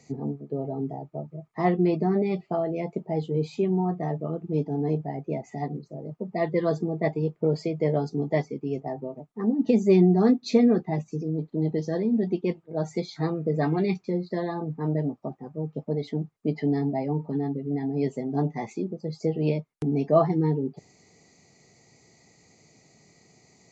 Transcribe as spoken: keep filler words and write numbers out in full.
همون دوران در واقع هر میدان فعالیت پژوهشی ما در واقع میدانهای بعدی اثر میذاره. خب در دراز مدت، یه پروسه دراز مدت دیگه در واقع. اما که زندان چه نوع تأثیری میتونه بذاره، این رو دیگه راستش هم به زمان احتیاج دارم، هم به مخاطبا که خودشون میتونن بیان کنن ببینن آیا زندان تأثیر گذاشته روی نگاه من روی